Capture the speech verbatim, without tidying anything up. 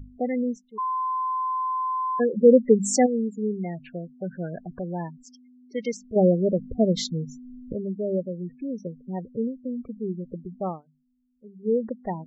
but Anise it would have been so easy and natural for her at the last to display a little pettishness in the way of a refusal to have anything to do with the bazaar, in view of the fact